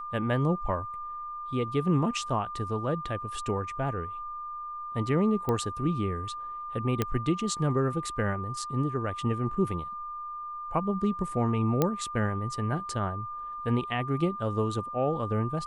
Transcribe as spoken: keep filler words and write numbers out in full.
At Menlo Park, he had given much thought to the lead type of storage battery, and during the course of three years had made a prodigious number of experiments in the direction of improving it, probably performing more experiments in that time than the aggregate of those of all other investigators.